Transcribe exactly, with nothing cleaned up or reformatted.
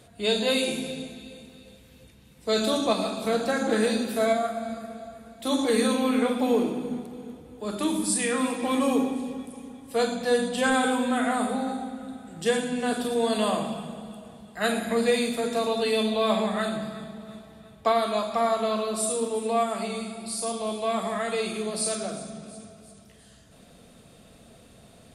يديه فتبهر العقول وتفزع القلوب، فالدجال معه جنة ونار. عن حذيفة رضي الله عنه قال قال رسول الله صلى الله عليه وسلم: